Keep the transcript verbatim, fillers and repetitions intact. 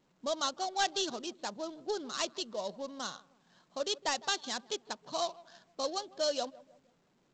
无嘛讲我你互你十分，阮嘛爱得五分嘛。互你台北城得十箍，无阮高雄